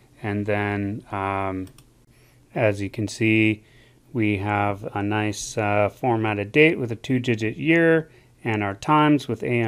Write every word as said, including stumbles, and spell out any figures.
And then um, as you can see, we have a nice uh, formatted date with a two digit year and our times with A